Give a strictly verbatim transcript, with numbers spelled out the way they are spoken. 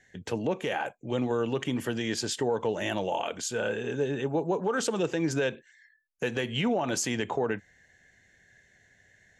to look at when we're looking for these historical analogs? Uh, what, what are some of the things that that, that you want to see the court